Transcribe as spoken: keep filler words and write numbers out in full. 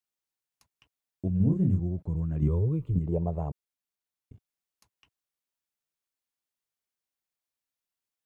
Ũmũthĩ nĩ gũgũkorwo na riũa gũgĩkinyĩria mathaa